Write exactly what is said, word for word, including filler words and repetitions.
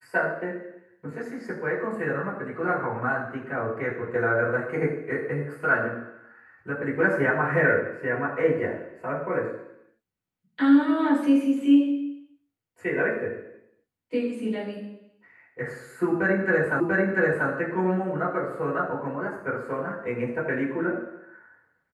Sate, no sé si se puede considerar una película romántica o qué, porque la verdad es que es, es- es extraño. La película se llama Her, se llama Ella. ¿Sabes cuál es? Ah, sí, sí, sí. Sí, ¿la viste? Sí, sí, la vi. Es súper interesante, súper interesante cómo una persona o cómo las personas en esta película